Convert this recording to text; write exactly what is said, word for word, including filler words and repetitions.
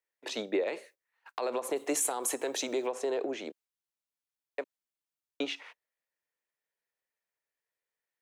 příběh, ale vlastně ty sám si ten příběh vlastně neužíváš.